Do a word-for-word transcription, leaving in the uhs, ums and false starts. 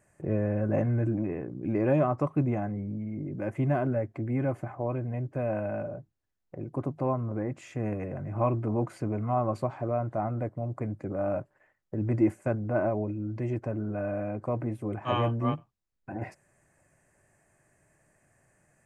آه، لأن ال- القراية أعتقد يعني بقى في نقلة كبيرة في حوار إن أنت الكتب طبعا ما بقتش يعني هارد بوكس بالمعنى الأصح. بقى أنت عندك ممكن تبقى البي دي إفات بقى والديجيتال كوبيز والحاجات اه دي. اه